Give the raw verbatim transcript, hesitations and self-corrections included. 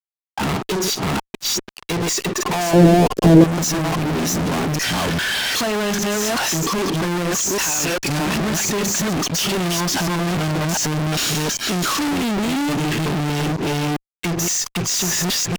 It's it's it's all elements of this one playlist include playlists have listed channels have including it's it's just